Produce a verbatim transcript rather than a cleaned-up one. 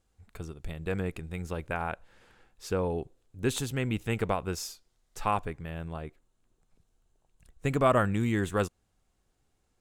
because of the pandemic and things like that. So this just made me think about this topic, man. Like, think about our New Year's resolution.